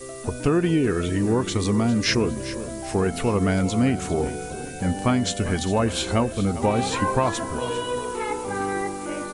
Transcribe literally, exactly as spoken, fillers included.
For thirty years he works as a man should, for it's what a man's made for, and thanks to his wife's help and advice he prospers.